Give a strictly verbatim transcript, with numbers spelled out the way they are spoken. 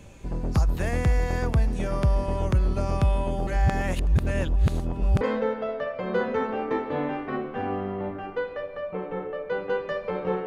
are there when you're alone.